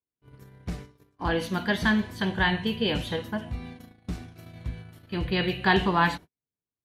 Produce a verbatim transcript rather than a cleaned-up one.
और इस मकर संक्रांति के अवसर पर, क्योंकि अभी कल्पवास